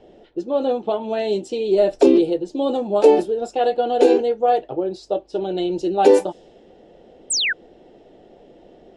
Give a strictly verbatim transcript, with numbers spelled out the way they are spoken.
There's more than one way in T F T here. There's more than one, because with my scattergun not aiming it right, I won't stop till my name's in lights. The